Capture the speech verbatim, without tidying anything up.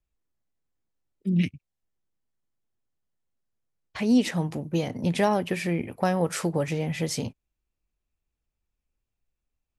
嗯，它一成不变。你知道，就是关于我出国这件事情，